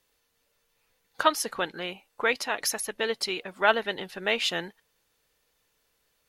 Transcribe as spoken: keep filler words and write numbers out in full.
Consequently, greater accessibility of relevant information